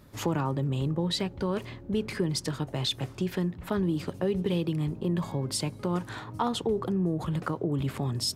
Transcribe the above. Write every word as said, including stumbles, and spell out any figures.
Vooral de mijnbouwsector biedt gunstige perspectieven vanwege uitbreidingen in de goudsector als ook een mogelijke olievondst.